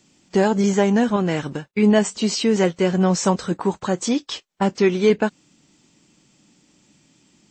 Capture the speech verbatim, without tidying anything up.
Designer en herbe. Une astucieuse alternance entre cours pratiques, ateliers par